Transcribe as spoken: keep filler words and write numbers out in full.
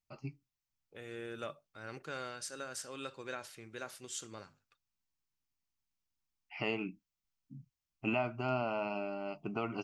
دلوقتي؟ إيه لا، انا ممكن اسالها اسال لك هو بيلعب فين. بيلعب في نص الملعب. حلو. اللاعب ده في الدوري